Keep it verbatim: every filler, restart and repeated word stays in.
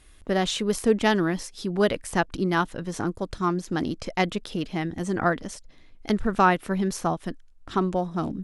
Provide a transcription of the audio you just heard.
But as she was so generous, he would accept enough of his Uncle Tom's money to educate him as an artist and provide for himself an humble home.